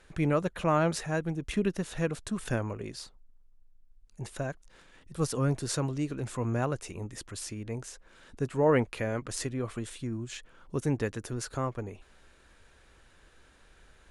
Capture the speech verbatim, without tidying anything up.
Another crimes had been the putative head of two families. In fact, it was owing to some legal informality in these proceedings that Roaring Camp, a city of refuge, was indebted to his company.